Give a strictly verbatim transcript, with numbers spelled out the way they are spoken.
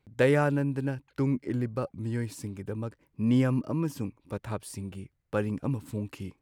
ꯗꯌꯥꯅꯟꯗꯅ ꯇꯨꯡ ꯏꯜꯂꯤꯕ ꯃꯤꯑꯣꯏꯁꯤꯡꯒꯤꯗꯃꯛ ꯅꯤꯌꯝ ꯑꯃꯁꯨꯡ ꯄꯊꯥꯞꯁꯤꯡꯒꯤ ꯄꯔꯤꯡ ꯑꯃ ꯐꯣꯡꯈꯤ꯫